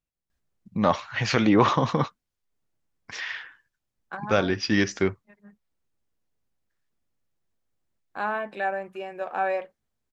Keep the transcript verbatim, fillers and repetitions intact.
No, es olivo. Ah, Dale, sigues tú. ah, claro, entiendo. A ver.